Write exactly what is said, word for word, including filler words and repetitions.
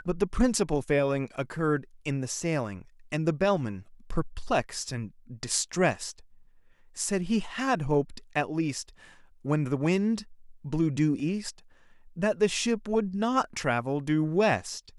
But the principal failing occurred in the sailing, and the bellman, perplexed and distressed, said he had hoped, at least, when the wind blew due east, that the ship would not travel due west.